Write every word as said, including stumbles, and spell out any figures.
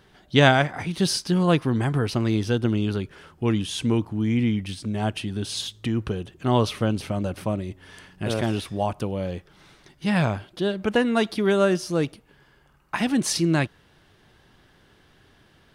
Yeah, I, I just still like remember something he said to me. He was like, "What, do you smoke weed or you just naturally this stupid?" And all his friends found that funny, and I just kind of just walked away. Yeah, but then like you realize like I haven't seen that